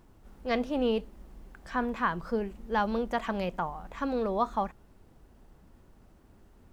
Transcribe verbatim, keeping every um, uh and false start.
งั้นทีนี้คำถามคือแล้วมึงจะทำไงต่อถ้ามึงรู้ว่าเขา